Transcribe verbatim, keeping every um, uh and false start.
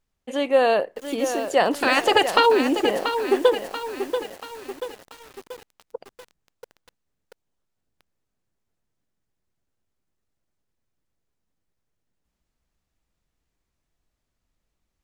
这个其实讲出来，这个超明显。